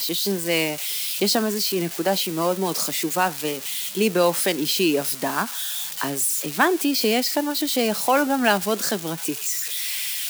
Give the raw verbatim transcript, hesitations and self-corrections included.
שזה, יש שם איזושהי נקודה שהיא מאוד מאוד חשובה ולי באופן אישי היא עבדה, אז הבנתי שיש כאן משהו שיכול גם לעבוד חברתית.